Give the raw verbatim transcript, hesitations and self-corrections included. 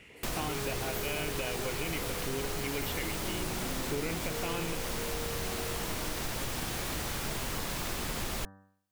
کسان د هغه د وژنې په تور نیول شوي دي. تورن کسان